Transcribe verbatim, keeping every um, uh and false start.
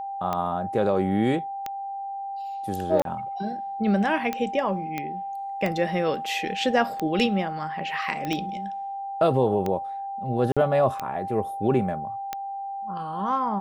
啊、呃钓钓鱼，就是这样。嗯，你们那儿还可以钓鱼，感觉很有趣。是在湖里面吗？还是海里面？呃，不不不，我这边没有海，就是湖里面嘛。啊，